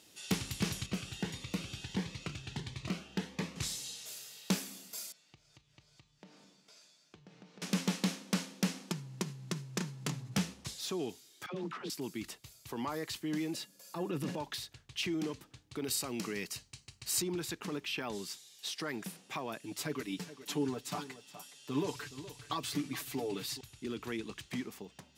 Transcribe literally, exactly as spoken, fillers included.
So, Pearl Crystal beat. From my experience, out of the box, tune up, gonna sound great. Seamless acrylic shells, strength, power, integrity, tonal attack. The look, absolutely flawless. You'll agree it looks beautiful.